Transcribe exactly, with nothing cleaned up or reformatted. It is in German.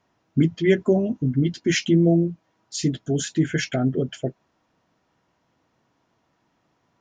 Mitwirkung und Mitbestimmung sind positive Standortfaktoren.